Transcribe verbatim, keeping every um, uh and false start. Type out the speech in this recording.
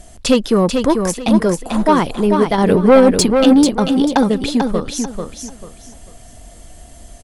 Take your Take books your and go and quietly without a word to any of the other pupils.